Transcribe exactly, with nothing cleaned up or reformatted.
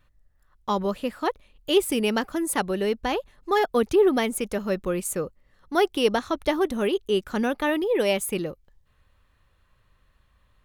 অৱশেষত এই চিনেমাখন চাবলৈ পাই মই অতি ৰোমাঞ্চিত হৈ পৰিছোঁ! মই কেইবাসপ্তাহো ধৰি এইখনৰ কাৰণেই ৰৈ আছিলোঁ।